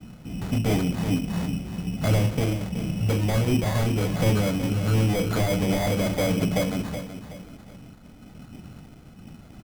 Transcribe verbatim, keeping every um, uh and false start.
people eat. And I think the money behind the program is really what drives a lot of athletic departments.